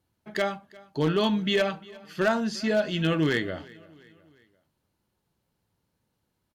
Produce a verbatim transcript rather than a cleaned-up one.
Colombia, Francia y Noruega.